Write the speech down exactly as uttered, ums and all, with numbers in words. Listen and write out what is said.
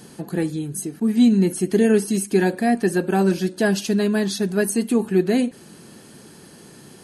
українців. У Вінниці три російські ракети забрали життя щонайменше двадцятьох людей.